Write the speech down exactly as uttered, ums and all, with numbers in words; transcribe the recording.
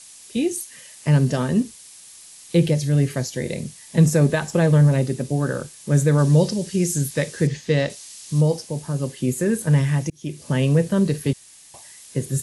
piece and I'm done, it gets really frustrating. And so that's what I learned when I did the border, was there were multiple pieces that could fit multiple puzzle pieces, and I had to keep playing with them to figure out, is this